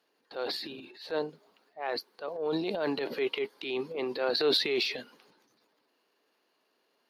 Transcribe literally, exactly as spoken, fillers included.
the season as the only undefeated team in the association.